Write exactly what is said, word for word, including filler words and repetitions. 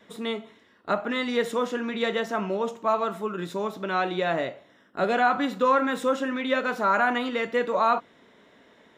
उसने अपने लिए सोशल मीडिया जैसा मोस्ट पावरफुल रिसोर्स बना लिया है। अगर आप इस दौर में सोशल मीडिया का सहारा नहीं लेते तो आप